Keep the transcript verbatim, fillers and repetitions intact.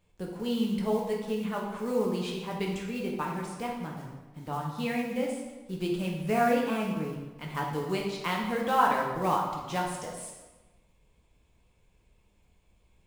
The queen told the king how cruelly she had been treated by her stepmother, and on hearing this, he became very angry and had the witch and her daughter brought to justice.